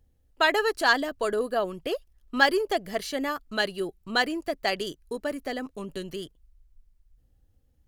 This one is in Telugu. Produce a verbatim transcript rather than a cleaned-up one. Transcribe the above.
పడవ చాలా పొడవుగా ఉంటే, మరింత ఘర్షణ మరియు మరింత తడి ఉపరితలం ఉంటుంది.